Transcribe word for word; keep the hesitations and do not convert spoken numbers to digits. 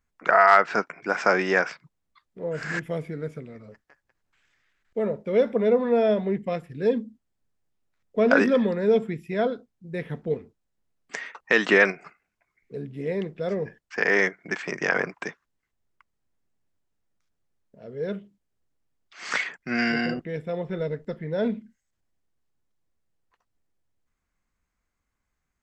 Ah, o sea, la sabías. No, es muy fácil esa, la verdad. Bueno, te voy a poner una muy fácil, ¿eh? ¿Cuál es Adi- la moneda oficial de Japón? El yen. El yen, claro. Sí, definitivamente. A ver, yo Mm, creo que ya estamos en la recta final.